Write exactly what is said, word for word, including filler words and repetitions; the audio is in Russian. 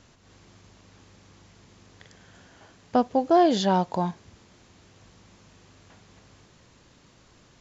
попугай жако